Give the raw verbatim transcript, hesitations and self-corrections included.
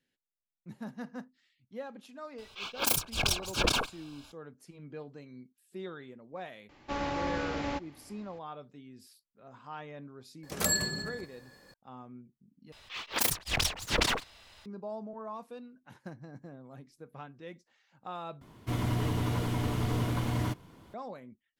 Yeah, but you know, it, it does speak a little bit to sort of team building theory in a way, where we've seen a lot of these uh, high-end receivers being traded. Um, yeah, the ball more often, like Stephon Diggs, uh, going.